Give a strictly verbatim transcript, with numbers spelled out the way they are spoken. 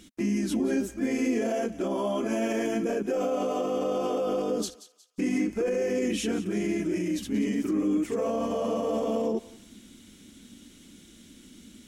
He's with me at dawn and at dusk. He patiently leads me through trouble.